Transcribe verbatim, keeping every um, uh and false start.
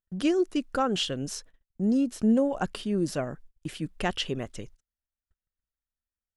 Guilty conscience needs no accuser if you catch him at it.